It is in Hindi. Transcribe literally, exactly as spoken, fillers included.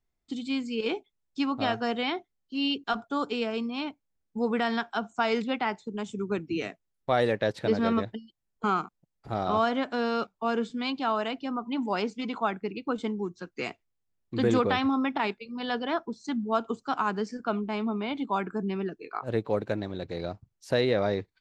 दूसरी चीज ये कि वो क्या हाँ। कर रहे हैं कि अब तो एआई ने वो भी डालना, अब फाइल्स भी अटैच करना शुरू कर दिया है फाइल अटैच करना जिसमें कर हम दिया। अपनी, हाँ, हाँ। और अ, और उसमें क्या हो रहा है कि हम अपनी वॉइस भी रिकॉर्ड करके क्वेश्चन पूछ सकते हैं। तो जो बिल्कुल। टाइम हमें टाइपिंग में लग रहा है उससे बहुत, उसका आधे से कम टाइम हमें रिकॉर्ड करने में लगेगा। रिकॉर्ड करने में लगेगा, सही है भाई।